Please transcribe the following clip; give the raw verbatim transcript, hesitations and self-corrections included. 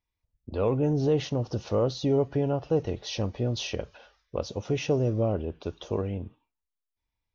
The organization of the first European Athletics Championship was officially awarded to Turin.